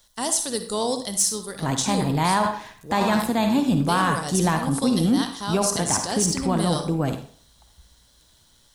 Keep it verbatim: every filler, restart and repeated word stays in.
As for the gold and silver หลายแค่ไหนแล้วแต่ยังแสดงให้เห็นว่ากีฬาของผู้หญิงยกระดับขึ้นทั่วโลกด้วย